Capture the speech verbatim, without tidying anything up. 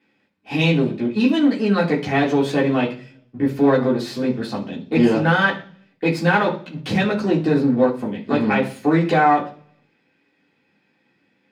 handle it, dude. Even in like a casual setting, like before I go to sleep or something. It's yeah. not, it's not, a, chemically it doesn't work for me. Like mm-hmm. I freak out.